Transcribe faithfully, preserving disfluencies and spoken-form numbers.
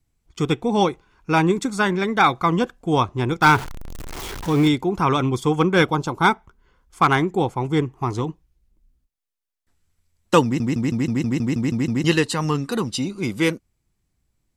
Chủ tịch Quốc hội là những chức danh lãnh đạo cao nhất của nhà nước ta. Hội nghị cũng thảo luận một số vấn đề quan trọng khác. Phản ánh của phóng viên Hoàng Dũng. Tổng Bí thư nhiệt liệt chào mừng các đồng chí ủy viên